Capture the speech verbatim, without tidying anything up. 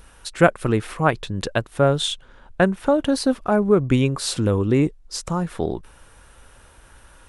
was dreadfully frightened at first, and felt as if I were being slowly stifled.